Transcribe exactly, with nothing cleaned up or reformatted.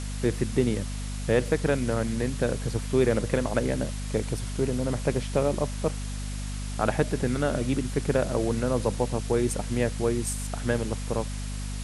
في, في الدنيا. فهي الفكره ان ان انت كسوفت وير، انا بتكلم عليا انا كسوفت وير، ان انا محتاج اشتغل اكتر على حته ان انا اجيب الفكره او ان انا اظبطها كويس، احميها كويس، احميها من الاختراق.